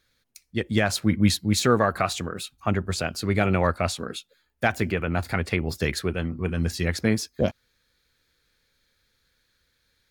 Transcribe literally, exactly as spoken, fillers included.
y- yes, we, we we serve our customers one hundred percent. So we got to know our customers. That's a given. That's kind of table stakes within within the C X space. Yeah.